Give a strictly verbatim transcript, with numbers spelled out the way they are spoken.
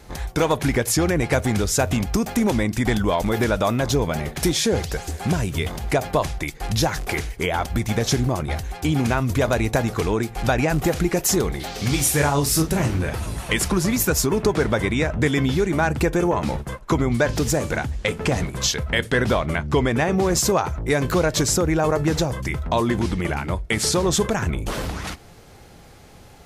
Trova applicazione nei capi indossati in tutti i momenti dell'uomo e della donna giovane. T-shirt, maglie, cappotti, giacche e abiti da cerimonia. In un'ampia varietà di colori, varianti applicazioni. mister House Trend. Esclusivista assoluto per bagheria delle migliori marche per uomo, come Umberto Zebra e Chemich. E per donna, come Nemo S O A e ancora accessori Laura Biagiotti, Hollywood Milano e Solo Soprani.